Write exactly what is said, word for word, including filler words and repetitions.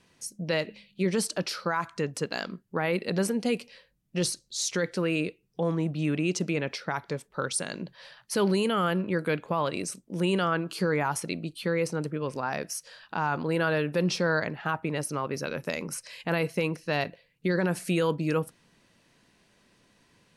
that you're just attracted to them, right? It doesn't take just strictly only beauty to be an attractive person. So lean on your good qualities. Lean on curiosity. Be curious in other people's lives. Um, lean on adventure and happiness and all these other things. And I think that you're going to feel beautiful